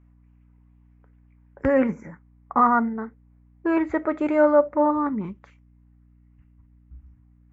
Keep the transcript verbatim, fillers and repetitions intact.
Эльза, Анна, Эльза потеряла память.